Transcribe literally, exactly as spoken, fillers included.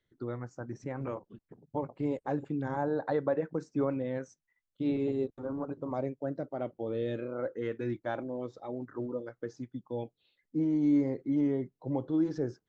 tú me estás diciendo, porque al final hay varias cuestiones que debemos de tomar en cuenta para poder eh, dedicarnos a un rubro en específico. Y, y como tú dices,